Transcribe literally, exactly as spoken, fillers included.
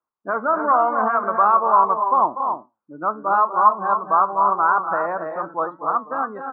Now, there's nothing wrong with having a Bible on a phone. There's nothing wrong with having a Bible on an iPad or someplace. But I'm telling you,